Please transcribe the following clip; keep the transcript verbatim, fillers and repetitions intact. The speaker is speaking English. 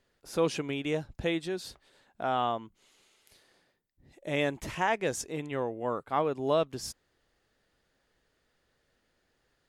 social media pages um, and tag us in your work. I would love to see